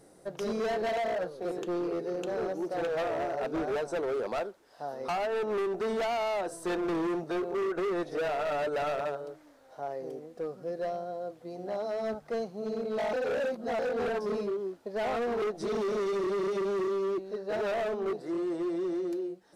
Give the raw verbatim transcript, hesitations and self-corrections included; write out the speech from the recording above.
अभी रिहर्सल हुई हमारी। हाय निंदिया से नींद उड़ जाला, हाय तोहरा बिना कहीं लागे राम जी राम जी।